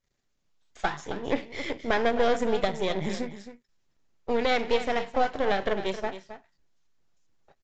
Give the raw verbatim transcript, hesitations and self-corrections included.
Fácil. Mandan dos imitaciones. Una empieza a las cuatro, la otra empieza